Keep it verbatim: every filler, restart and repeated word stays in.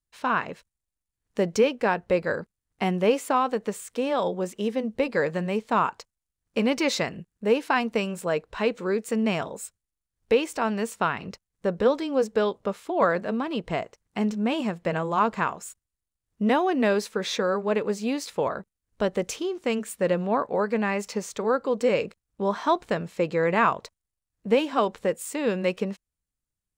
five. The dig got bigger, and they saw that the scale was even bigger than they thought. In addition, they find things like pipe roots and nails. Based on this find, the building was built before the money pit and may have been a log house. No one knows for sure what it was used for, but the team thinks that a more organized historical dig will help them figure it out. They hope that soon they can